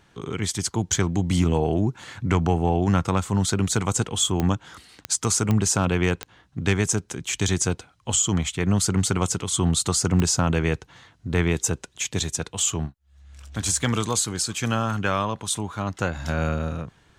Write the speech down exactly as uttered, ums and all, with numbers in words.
turistickou přilbu bílou, dobovou na telefonu sedm dva osm, sto sedmdesát devět, devět set čtyřicet osm. Ještě jednou sedm dva osm, sto sedmdesát devět, devět set čtyřicet osm. Na Českém rozhlasu Vysočina dál posloucháte